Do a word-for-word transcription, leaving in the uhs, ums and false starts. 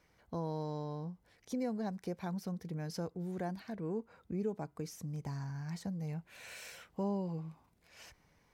어, 김희영과 함께 방송 들으면서 우울한 하루 위로받고 있습니다. 하셨네요. 오.